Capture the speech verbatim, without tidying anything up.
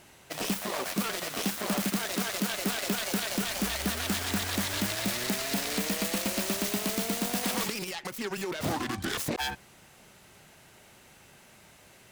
Maniac material that murdered the death.